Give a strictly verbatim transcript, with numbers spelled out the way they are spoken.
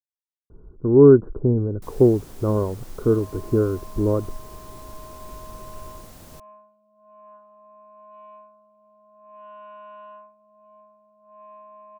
The words came in a cold snarl that curdled the hearer's blood.